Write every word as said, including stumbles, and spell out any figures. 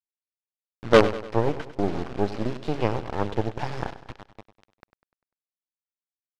The bright fluid was leaking out onto the path.